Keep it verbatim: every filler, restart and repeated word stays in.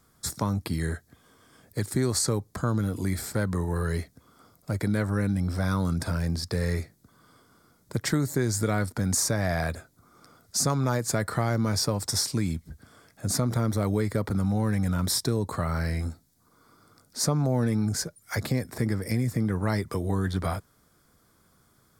funkier. It feels so permanently February, like a never-ending Valentine's Day. The truth is that I've been sad. Some nights I cry myself to sleep, and sometimes I wake up in the morning and I'm still crying. Some mornings I can't think of anything to write but words about